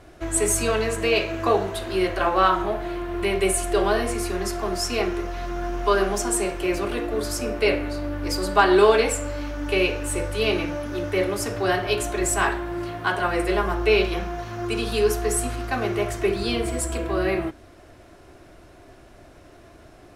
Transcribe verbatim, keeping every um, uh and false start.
Sesiones de coach y de trabajo de, de toma de decisiones consciente, podemos hacer que esos recursos internos, esos valores que se tienen internos, se puedan expresar a través de la materia, dirigido específicamente a experiencias que podemos